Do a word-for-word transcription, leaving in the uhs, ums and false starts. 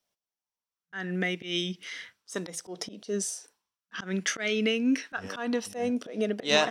and maybe Sunday school teachers having training, that yeah, kind of thing, yeah. putting in a bit yeah. more